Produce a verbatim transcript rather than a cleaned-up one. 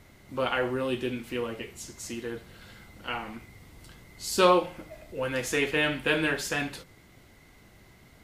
but I really didn't feel like it succeeded. Um, so when they save him, then they're sent